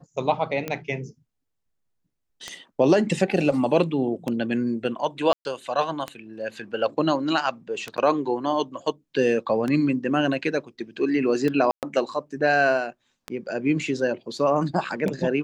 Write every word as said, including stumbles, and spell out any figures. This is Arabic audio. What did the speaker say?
تصلحها كأنك كنز. والله انت فاكر لما برضو كنا بن... بنقضي وقت فراغنا في ال... في البلكونه ونلعب شطرنج ونقعد نحط قوانين من دماغنا كده، كنت بتقول لي الوزير لو عدى الخط ده يبقى بيمشي زي الحصان وحاجات غريبه